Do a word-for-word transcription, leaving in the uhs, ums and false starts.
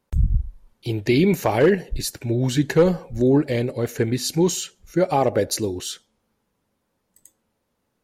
In dem Fall ist Musiker wohl ein Euphemismus für arbeitslos.